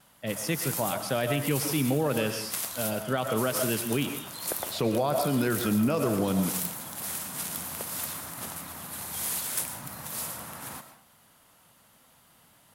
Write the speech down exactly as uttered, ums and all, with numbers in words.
at six o'clock. So I think you'll see more of this uh, throughout the rest of this week. So Watson, there's another one.